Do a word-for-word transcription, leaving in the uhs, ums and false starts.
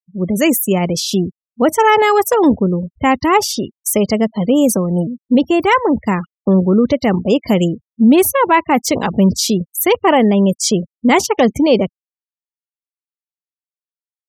da zai siya da shi. Wata rana wata ungulu ta tashi sai ta ga kare zaune. Me ke damunka? Ungulu ta tambayi kare. Me yasa baka cin abinci? Sai karen nan ya ce, na shagaltu ne da